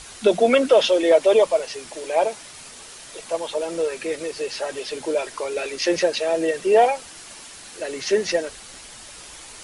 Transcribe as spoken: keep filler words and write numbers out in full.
Documentos obligatorios para circular. Estamos hablando de que es necesario circular con la licencia nacional de identidad, la licencia